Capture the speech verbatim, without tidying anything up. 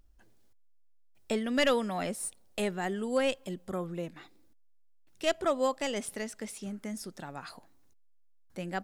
El número uno es: evalúe el problema. ¿Qué provoca el estrés que siente en su trabajo? Tenga